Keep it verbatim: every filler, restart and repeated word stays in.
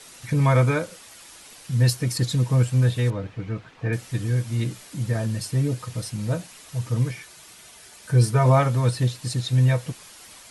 Şu numarada meslek seçimi konusunda şey var. Çocuk tereddüt ediyor. Bir ideal mesleği yok kafasında oturmuş. Kız da vardı, o seçti, seçimini yaptık.